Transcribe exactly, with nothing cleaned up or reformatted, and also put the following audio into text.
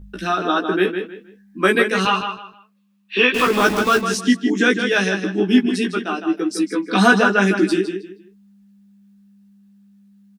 था रात में, मैंने कहा हे परमात्मा जिसकी पूजा किया है तो वो भी मुझे बता दे, कम से कम कहाँ जाना है तुझे।